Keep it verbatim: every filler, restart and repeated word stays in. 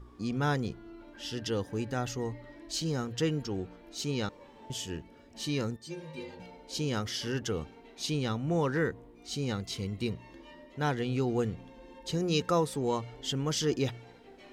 以马尼。使者回答说，信仰真主，信仰史，信仰经典，信仰使者，信仰末日，信仰前定。那人又问，请你告诉我什么是耶？